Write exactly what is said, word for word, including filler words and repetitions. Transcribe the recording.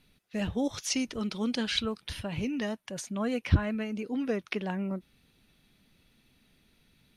Wer hochzieht und runterschluckt, verhindert, dass neue Keime in die Umwelt gelangen und